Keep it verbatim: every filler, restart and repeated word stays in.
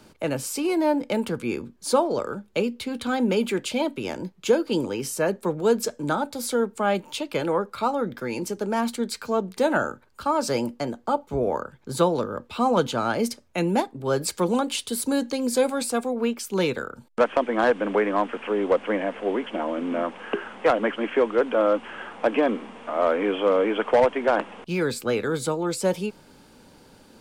In a C N N interview, Zoller, a two-time major champion, jokingly said for Woods not to serve fried chicken or collard greens at the Masters Club dinner, causing an uproar. Zoller apologized and met Woods for lunch to smooth things over several weeks later. That's something I had been waiting on for three, what, three and a half, four weeks now, and uh, yeah, it makes me feel good. Uh, again, uh, he's, uh, he's a quality guy. Years later, Zoller said he